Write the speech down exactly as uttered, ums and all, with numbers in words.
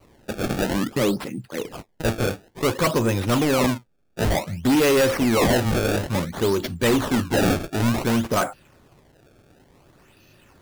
that Pro can play on. So a couple of things. Number one, B A S E has so it's basic insurance dot